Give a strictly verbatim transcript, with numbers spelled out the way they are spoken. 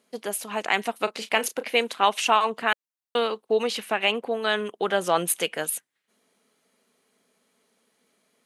dass du halt einfach wirklich ganz bequem drauf schauen kannst, ohne komische Verrenkungen oder sonstiges.